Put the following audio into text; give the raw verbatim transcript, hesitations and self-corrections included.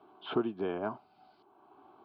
solidaire,